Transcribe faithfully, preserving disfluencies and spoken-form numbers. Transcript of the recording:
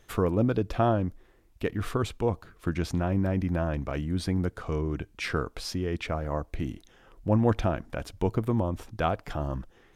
For a limited time, get your first book for just nine ninety-nine by using the code CHIRP, C H I R P. One more time, that's book of the month dot com.